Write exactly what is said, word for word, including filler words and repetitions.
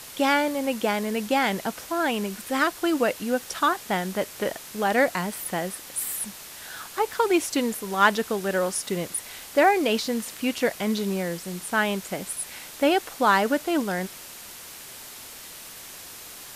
again and again and again, applying exactly what you have taught them that the letter S says S. I call these students logical literal students. They're our nation's future engineers and scientists. They apply what they learn